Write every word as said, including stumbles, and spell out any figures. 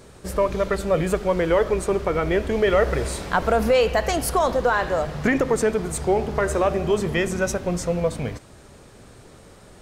Estão aqui na Personaliza com a melhor condição de pagamento e o melhor preço. Aproveita. Tem desconto, Eduardo? trinta por cento de desconto, parcelado em doze vezes, essa é a condição do nosso mês.